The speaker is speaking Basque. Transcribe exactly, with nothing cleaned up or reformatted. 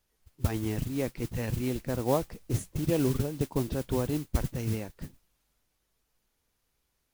Baina herriak eta herri-elkargoak ez dira Lurralde Kontratuaren partaideak.